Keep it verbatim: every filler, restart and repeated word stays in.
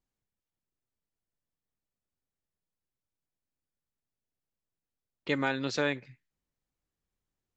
Qué mal, no saben qué.